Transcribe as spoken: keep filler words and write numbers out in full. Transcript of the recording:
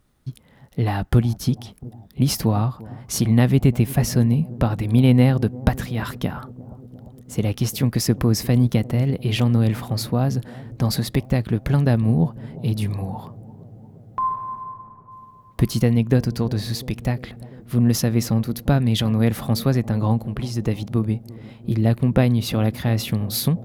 La politique, l'histoire, s'ils n'avaient été façonnés par des millénaires de patriarcat. C'est la question que se posent Fanny Cattel et Jean-Noël Françoise dans ce spectacle plein d'amour et d'humour. Petite anecdote autour de ce spectacle, vous ne le savez sans doute pas, mais Jean-Noël Françoise est un grand complice de David Bobet. Il l'accompagne sur la création son